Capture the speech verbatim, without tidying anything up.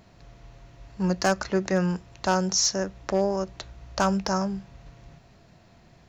мы так любим танцы повод там там